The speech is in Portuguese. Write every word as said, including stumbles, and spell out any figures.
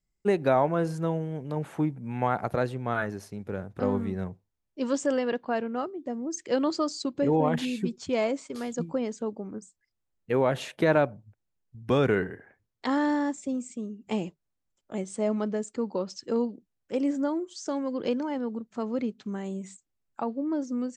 legal, mas não, não fui ma- atrás demais, assim, pra, pra Ah. ouvir, não. E você lembra qual era o nome da música? Eu não sou super Eu fã de acho B T S, mas eu que, conheço algumas. eu acho que era Butter. Ah, sim, sim. É, essa é uma das que eu gosto. Eu, eles não são meu, gru- ele não é meu grupo favorito, mas algumas músicas